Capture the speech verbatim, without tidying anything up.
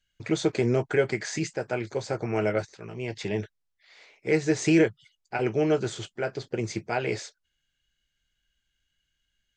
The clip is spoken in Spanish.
incluso que no creo que exista tal cosa como la gastronomía chilena. Es decir, algunos de sus platos principales